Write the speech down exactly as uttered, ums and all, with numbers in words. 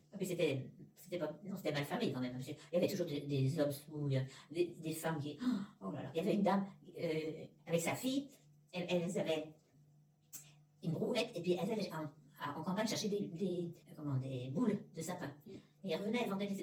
Et puis c'était, c'était pas, non, c'était mal famé quand même. Il y avait toujours des, des hommes sous, des, des femmes qui, oh là là. Il y avait une dame euh, avec sa fille, elles, elles avaient une brouette et puis elles allaient en, en campagne chercher des, des, comment, des boules de sapin. Et elles revenaient, elles vendaient des